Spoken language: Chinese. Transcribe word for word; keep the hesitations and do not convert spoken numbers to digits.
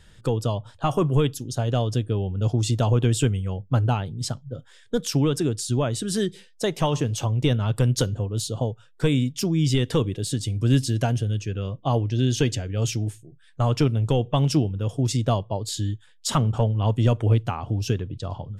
构造，它会不会阻塞到这个我们的呼吸道，会对睡眠有蛮大影响的。那除了这个之外，是不是在挑选床垫啊跟枕头的时候可以注意一些特别的事情，不是只是单纯的觉得啊我就是睡起来比较舒服，然后就能够帮助我们的呼吸道保持畅通，然后比较不会打呼，睡得比较好呢？